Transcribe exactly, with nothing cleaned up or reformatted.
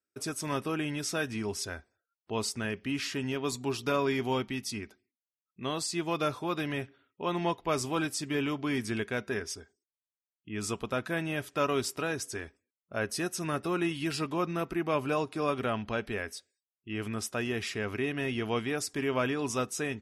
Отец Анатолий не садился. Постная пища не возбуждала его аппетит. Но с его доходами он мог позволить себе любые деликатесы. Из-за потакания второй страсти отец Анатолий ежегодно прибавлял килограмм по пять, и в настоящее время его вес перевалил за центнер.